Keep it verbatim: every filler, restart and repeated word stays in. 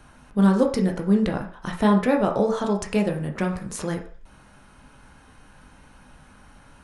When I looked in at the window, I found Drebber all huddled together in a drunken sleep.